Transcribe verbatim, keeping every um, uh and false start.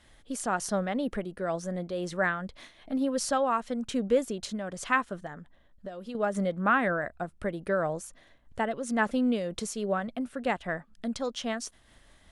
He saw so many pretty girls in a day's round, and he was so often too busy to notice half of them, though he was an admirer of pretty girls, that it was nothing new to see one and forget her, until chance